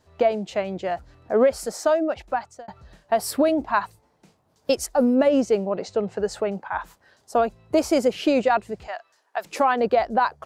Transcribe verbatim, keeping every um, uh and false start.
game changer. Her wrists are so much better. Her swing path, it's amazing what it's done for the swing path. So I, this is a huge advocate of trying to get that